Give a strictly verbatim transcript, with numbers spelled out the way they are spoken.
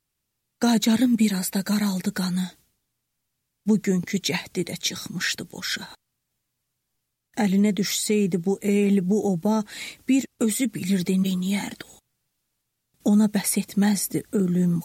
Qacarın biraz da qaraldı qanı, bugünkü cəhdi də çıxmışdı boşa. Əlinə düşsəydi bu el, bu oba, bir özü bilirdi neyniyərdi o. Ona bəs etməzdi ölüm,